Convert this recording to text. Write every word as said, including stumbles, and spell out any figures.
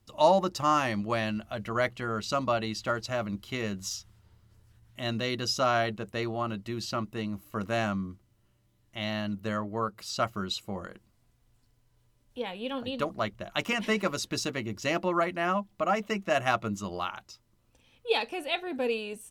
all the time when a director or somebody starts having kids and they decide that they want to do something for them and their work suffers for it. Yeah, you don't need... I don't like that. I can't think of a specific example right now, but I think that happens a lot. Yeah, because everybody's